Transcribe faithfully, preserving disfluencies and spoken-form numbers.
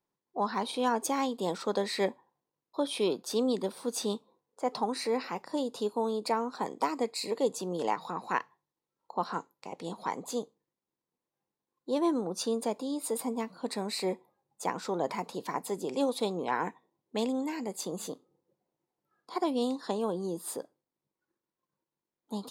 我还需要加一点说的是，或许吉米的父亲在同时还可以提供一张很大的纸给吉米来画画（括号改变环境）。因为母亲在第一次参加课程时讲述了她体罚自己六岁女儿梅琳娜的情形，她的原因很有意思。那